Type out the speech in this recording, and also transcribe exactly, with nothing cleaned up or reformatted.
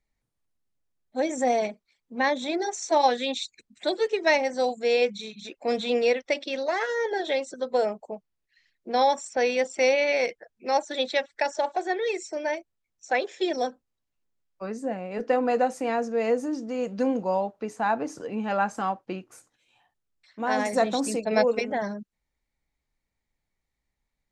Pois é. Imagina só, gente, tudo que vai resolver de, de- com dinheiro ter que ir lá na agência do banco. Nossa, ia ser. Nossa, a gente ia ficar só fazendo isso, né? Só em fila. Pois é, eu tenho medo, assim, às vezes, de, de um golpe, sabe, em relação ao Pix. Ai, Mas a é tão gente tem que tomar seguro, né? cuidado.